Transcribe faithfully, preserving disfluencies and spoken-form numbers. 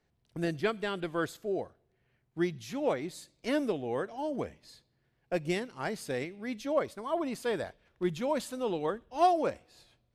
And then jump down to verse four. Rejoice in the Lord always. Again, I say rejoice. Now, why would he say that? Rejoice in the Lord always.